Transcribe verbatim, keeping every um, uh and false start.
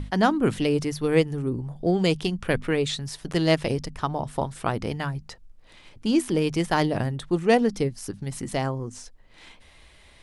A number of ladies were in the room, all making preparations for the levee to come off on Friday night. These ladies, I learned, were relatives of Missus L's.